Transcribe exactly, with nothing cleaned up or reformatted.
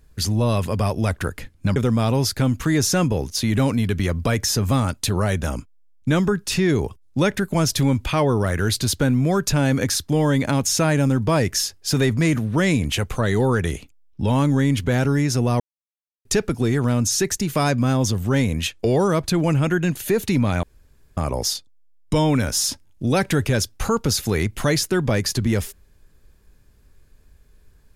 love about Lectric. Number of their models come pre-assembled, so you don't need to be a bike savant to ride them. Number two, Lectric wants to empower riders to spend more time exploring outside on their bikes, so they've made range a priority. Long-range batteries allow typically around sixty-five miles of range or up to one hundred fifty mile models. Bonus, Lectric has purposefully priced their bikes to be a